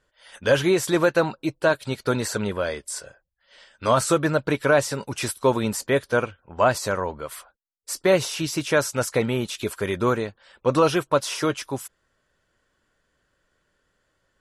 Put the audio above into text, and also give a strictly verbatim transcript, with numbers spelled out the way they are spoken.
Даже если в этом и так никто не сомневается. Но особенно прекрасен участковый инспектор Вася Рогов, спящий сейчас на скамеечке в коридоре, подложив под щечку